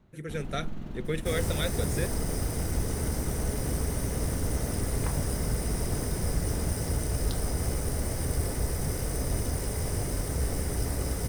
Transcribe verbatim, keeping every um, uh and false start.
aqui pra jantar. Depois a gente conversa mais, pode ser?